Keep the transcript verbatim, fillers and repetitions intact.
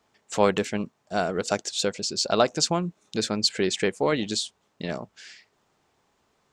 for different uh, reflective surfaces. I like this one. This one's pretty straightforward. You just, you know,